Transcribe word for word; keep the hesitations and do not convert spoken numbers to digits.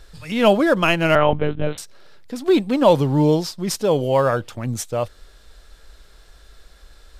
You know, we were minding our own business because we, we know the rules. We still wore our twin stuff.